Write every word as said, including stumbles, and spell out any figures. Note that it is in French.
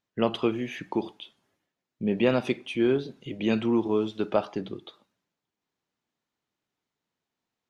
L'entrevue fut courte, mais bien affectueuse et bien douloureuse de part et d'autre.